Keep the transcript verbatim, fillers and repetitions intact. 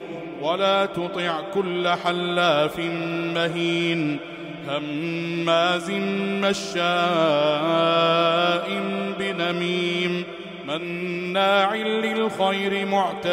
ولا تطع كل حلاف مهين هماز مشاء بنميم مناع للخير معتد